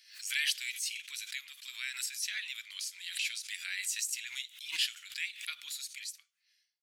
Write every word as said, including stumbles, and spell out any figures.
Зрештою, ціль позитивно впливає на соціальні відносини, якщо збігається з цілями інших людей або суспільства.